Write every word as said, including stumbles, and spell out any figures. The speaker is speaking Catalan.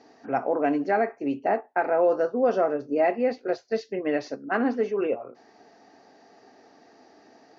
organitzar l'activitat a raó de dues hores diàries les tres primeres setmanes de juliol.